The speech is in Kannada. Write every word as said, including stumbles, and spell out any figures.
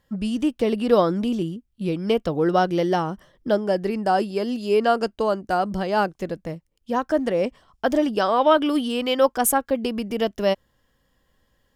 ಬೀದಿ ಕೆಳ್ಗಿರೋ ಅಂಗ್ಡಿಲಿ ಎಣ್ಣೆ ತಗೊಳ್ವಾಗ್ಲೆಲ್ಲ ನಂಗ್ ಅದ್ರಿಂದ ಎಲ್ಲ್ ಏನಾಗತ್ತೋ ಅಂತ ಭಯ ಆಗ್ತಿರತ್ತೆ. ಯಾಕಂದ್ರೆ ಅದ್ರಲ್ಲ್ ಯಾವಾಗ್ಲೂ ಏನೇನೋ ಕಸ ಕಡ್ಡಿ ಬಿದ್ದಿರತ್ವೆ.